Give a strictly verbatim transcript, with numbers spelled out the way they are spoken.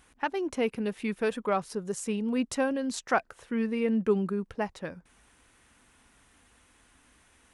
Having taken a few photographs of the scene, we turn and struck through the Ndungu Plateau.